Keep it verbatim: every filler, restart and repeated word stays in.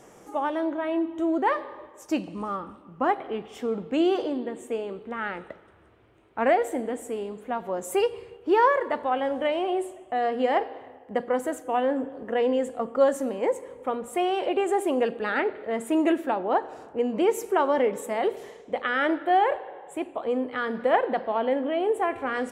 pollen grain to the stigma, but it should be in the same plant or else in the same flower. See, here the pollen grain is uh, here the process pollen grain is occurs means from, say it is a single plant, a single flower. In this flower itself, the anther, see in anther the pollen grains are transferred